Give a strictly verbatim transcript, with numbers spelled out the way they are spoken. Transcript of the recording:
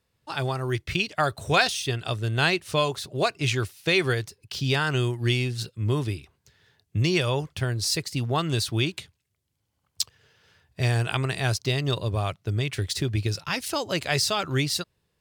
I want to repeat our question of the night, folks. What is your favorite Keanu Reeves movie? Neo turns sixty-one this week. And I'm going to ask Daniel about The Matrix, too, because I felt like I saw it recently.